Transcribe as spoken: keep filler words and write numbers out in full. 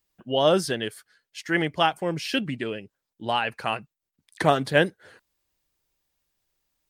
was and if streaming platforms should be doing live con- content.